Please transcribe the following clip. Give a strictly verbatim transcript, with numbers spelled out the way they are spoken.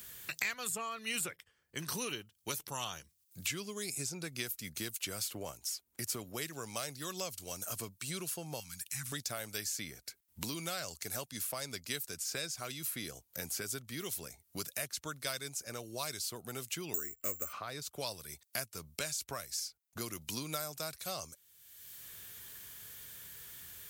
Amazon Music, included with Prime. Jewelry isn't a gift you give just once. It's a way to remind your loved one of a beautiful moment every time they see it. Blue Nile can help you find the gift that says how you feel and says it beautifully, with expert guidance and a wide assortment of jewelry of the highest quality at the best price. Go to Blue Nile dot com.